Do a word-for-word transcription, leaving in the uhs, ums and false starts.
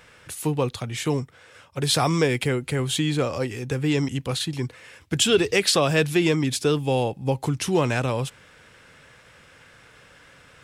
fodboldtradition. Og det samme kan jo, kan jo siges, og da V M i Brasilien. Betyder det ekstra at have et V M i et sted, hvor, hvor kulturen er der også?